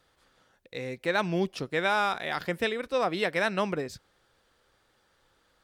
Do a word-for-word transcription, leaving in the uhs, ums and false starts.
Eh, queda mucho, queda eh, Agencia Libre todavía, quedan nombres.